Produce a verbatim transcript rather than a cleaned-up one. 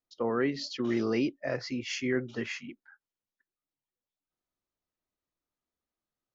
stories to relate as he sheared the sheep.